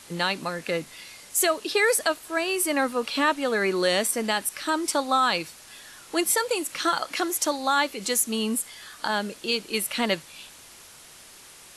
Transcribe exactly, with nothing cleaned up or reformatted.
night market. So here's a phrase in our vocabulary list, and that's come to life. When something co comes to life, it just means um, it is kind of